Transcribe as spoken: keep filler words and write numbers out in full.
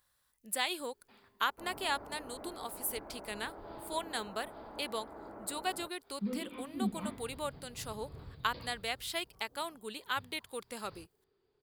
যাইহোক, আপনাকে আপনার নতুন অফিসের ঠিকানা, ফোন নম্বর এবং যোগাযোগের তথ্যের অন্য কোনও পরিবর্তন সহ আপনার ব্যবসায়িক অ্যাকাউন্টগুলি আপডেট করতে হবে।